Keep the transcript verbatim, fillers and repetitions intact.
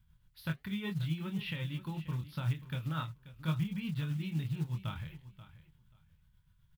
सक्रिय जीवन शैली को प्रोत्साहित करना कभी भी जल्दी नहीं होता है।